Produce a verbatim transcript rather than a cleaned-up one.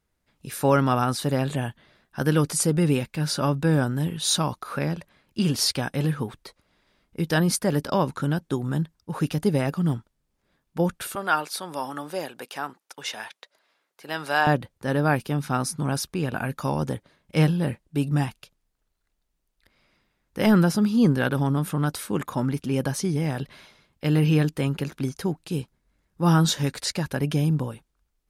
I form av hans föräldrar hade låtit sig bevekas av böner, sakskäl, ilska eller hot, utan istället avkunnat domen och skickat iväg honom, bort från allt som var honom välbekant och kärt, till en värld där det varken fanns några spelarkader eller Big Mac. Det enda som hindrade honom från att fullkomligt ledas ihjäl eller helt enkelt bli tokig var hans högt skattade Gameboy.